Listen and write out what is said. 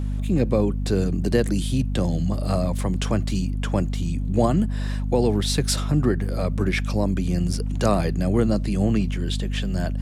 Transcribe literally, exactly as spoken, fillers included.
Talking about uh, the Deadly Heat Dome uh, from twenty twenty-one, well over six hundred uh, British Columbians died. Now, we're not the only jurisdiction that